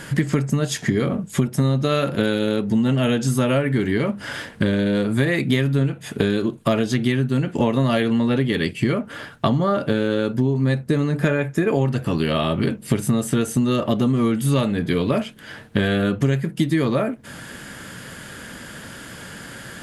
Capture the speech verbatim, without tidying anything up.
Bir fırtına çıkıyor. Fırtınada e, bunların aracı zarar görüyor. E, ve geri dönüp e, araca geri dönüp oradan ayrılmaları gerekiyor. Ama e, bu Matt Damon'ın karakteri orada kalıyor abi. Fırtına sırasında adamı öldü zannediyorlar. E, bırakıp gidiyorlar.